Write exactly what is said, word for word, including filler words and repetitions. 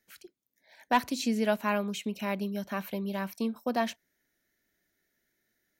گفتیم. وقتی چیزی را فراموش می‌کردیم یا تفریح می‌رفتیم، خودش